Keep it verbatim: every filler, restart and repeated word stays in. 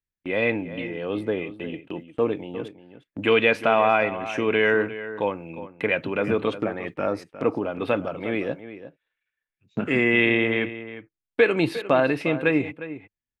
en videos de, de YouTube sobre niños. Yo ya estaba en un shooter con criaturas de otros planetas procurando salvar mi vida. Eh, pero mis padres siempre